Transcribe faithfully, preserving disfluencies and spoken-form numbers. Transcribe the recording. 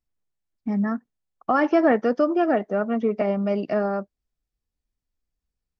है ना। और क्या करते हो, तुम क्या करते हो अपने फ्री टाइम में? अ,